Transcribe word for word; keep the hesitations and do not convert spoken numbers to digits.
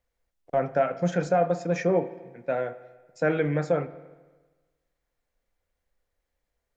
فانت اتناشر ساعه بس ده شغل. انت تسلم مثلا